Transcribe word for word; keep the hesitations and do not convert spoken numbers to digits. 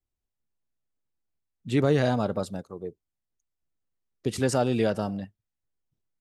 जी भाई, है हमारे पास माइक्रोवेव। पिछले साल ही लिया था हमने।